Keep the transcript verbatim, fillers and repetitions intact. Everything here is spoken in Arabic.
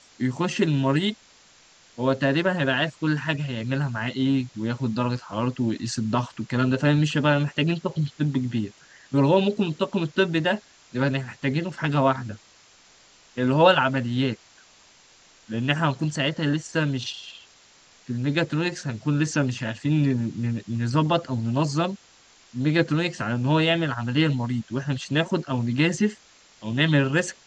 يخش المريض. هو تقريبا هيبقى عارف كل حاجة هيعملها معاه ايه، وياخد درجة حرارته ويقيس الضغط والكلام ده، فاهم؟ مش هيبقى محتاجين طاقم طب كبير. اللي هو ممكن الطاقم الطبي ده نبقى محتاجينه في حاجة واحدة، اللي هو العمليات. لأن احنا هنكون ساعتها لسه مش في الميجاترونكس، هنكون لسه مش عارفين ن- ن- نظبط أو ننظم الميجاترونكس على إن هو يعمل عملية المريض، واحنا مش ناخد أو نجازف أو نعمل ريسك